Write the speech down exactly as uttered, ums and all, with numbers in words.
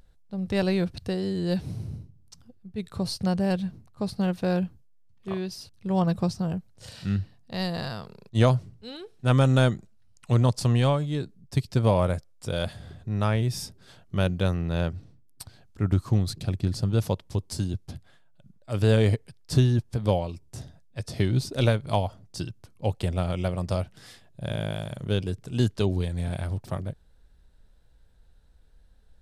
De delar ju upp det i byggkostnader, kostnader för hus, ja. lånekostnader. Mm. Eh, ja, mm. Nej, men, och något som jag tyckte var rätt eh, nice med den eh, produktionskalkyl som vi har fått på typ, vi har ju typ valt ett hus, eller ja, typ, och en leverantör. Eh, vi är lite, lite oeniga fortfarande.